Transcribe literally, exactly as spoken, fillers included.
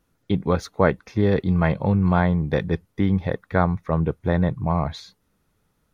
It was quite clear in my own mind that the thing had come from the planet Mars.